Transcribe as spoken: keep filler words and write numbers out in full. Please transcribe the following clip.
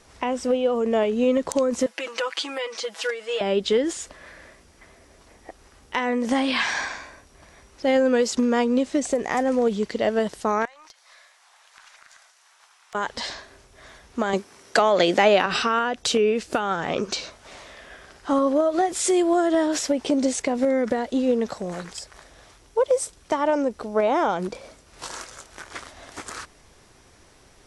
As we all know, unicorns have been documented through the ages, and they, they're the most magnificent animal you could ever find. But, my golly, they are hard to find. Oh, well, let's see what else we can discover about unicorns. What is that on the ground?